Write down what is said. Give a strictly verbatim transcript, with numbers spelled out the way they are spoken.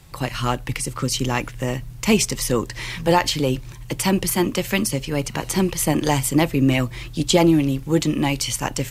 quite hard because, of course, you like the taste of salt. But actually, a ten percent difference, so if you ate about ten percent less in every meal, you genuinely wouldn't notice that difference.